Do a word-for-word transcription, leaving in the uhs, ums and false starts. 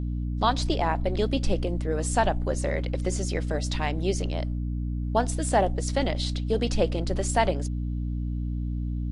Launch the app and you'll be taken through a setup wizard if this is your first time using it. Once the setup is finished, you'll be taken to the settings